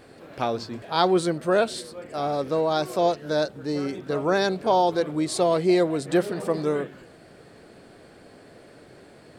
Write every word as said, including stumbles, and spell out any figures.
policy. I was impressed, uh, though I thought that the, the Rand Paul that we saw here was different from the